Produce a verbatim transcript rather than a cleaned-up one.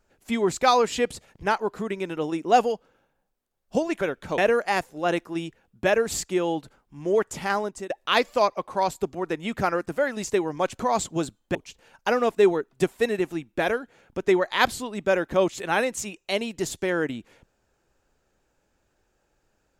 fewer scholarships, not recruiting at an elite level. Holy better coach, better athletically, better skilled, more talented. I thought across the board than UConn, or at the very least they were much. Cross was coached. I don't know if they were definitively better, but they were absolutely better coached, and I didn't see any disparity